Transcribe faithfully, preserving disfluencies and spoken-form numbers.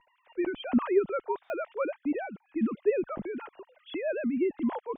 Pero ya no hay otra cosa a la cual aspirar que no sea el campeonato. Llegar a millésima oportunidad.